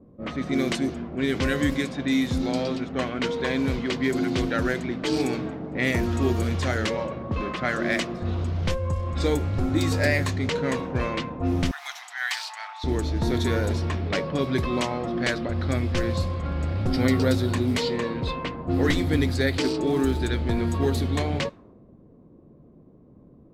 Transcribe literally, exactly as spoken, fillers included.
sixteen oh two, whenever you get to these laws and start understanding them, you'll be able to go directly to them and pull the entire law, the entire act. So these acts can come from pretty much various sources, such as like public laws passed by Congress, joint resolutions, or even executive orders that have been the force of law.